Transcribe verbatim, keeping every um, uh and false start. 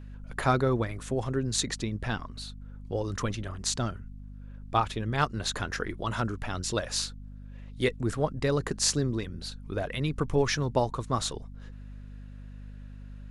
a cargo weighing four hundred sixteen pounds, more than twenty-nine stone, but in a mountainous country one hundred pounds less. Yet with what delicate slim limbs, without any proportional bulk of muscle,